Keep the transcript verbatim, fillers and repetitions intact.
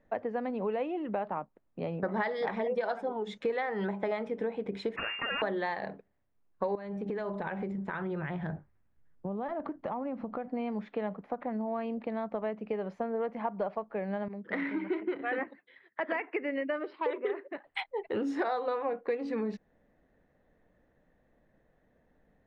وقت زمني قليل بتعب يعني. طب هل هل دي اصلا مشكلة ان محتاجة انت تروحي تكشفي، ولا هو انت كده وبتعرفي تتعاملي معاها؟ والله انا كنت عمري ما فكرت ان هي مشكله، كنت فاكره ان هو يمكن انا طبيعتي كده، بس انا دلوقتي هبدا افكر ان انا ممكن اكون محتاجه فعلا اتاكد ان ده مش حاجه. ان شاء الله ما تكونش مشكلة.